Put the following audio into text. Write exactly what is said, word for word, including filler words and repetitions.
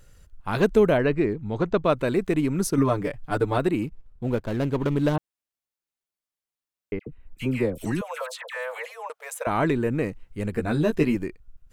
அகத்தோட அழகு முகத்த பார்த்தாலே தெரியும்னு சொல்லுவாங்க. அது மாதிரி உங்க கள்ளங்கபடம் இல்ல நீங்க உள்ள ஒண்ணு வச்சுட்டு வெளிய ஒண்ணு பேசுற ஆள் இல்லன்னு எனக்கு நல்லா தெரியுது.